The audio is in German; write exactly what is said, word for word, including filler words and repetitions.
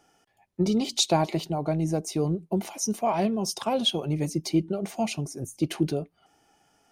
Die nichtstaatlichen Organisationen umfassen vor allem australische Universitäten und Forschungsinstitute.